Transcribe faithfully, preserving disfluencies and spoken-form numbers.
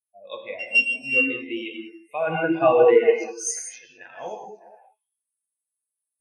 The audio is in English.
Uh, okay, I think we are in the fun holidays section now.